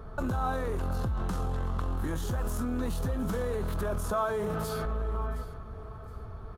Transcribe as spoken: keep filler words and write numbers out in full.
Neid. Wir schätzen nicht den Weg der Zeit.